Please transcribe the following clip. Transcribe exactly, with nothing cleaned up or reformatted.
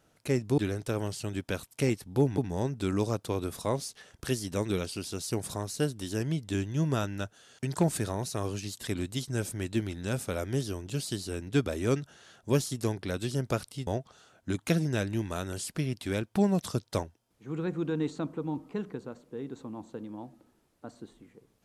Kate Beaumont, de l'intervention du père Kate Beaumont de l'Oratoire de France, président de l'Association française des Amis de Newman. Une conférence enregistrée le dix-neuf mai deux mille neuf à la maison diocésaine de Bayonne. Voici donc la deuxième partie de le cardinal Newman, un spirituel pour notre temps. Je voudrais vous donner simplement quelques aspects de son enseignement à ce sujet.